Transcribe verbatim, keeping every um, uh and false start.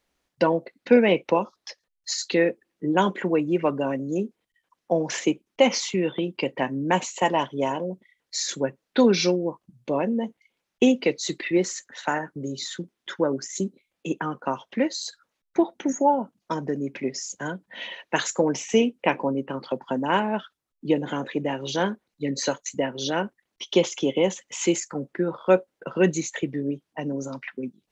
Donc, peu importe ce que l'employé va gagner, on s'est assuré que ta masse salariale soit toujours bonne et que tu puisses faire des sous toi aussi et encore plus pour pouvoir en donner plus. Hein? Parce qu'on le sait, quand on est entrepreneur, il y a une rentrée d'argent, il y a une sortie d'argent, puis qu'est-ce qui reste? C'est ce qu'on peut re- redistribuer à nos employés.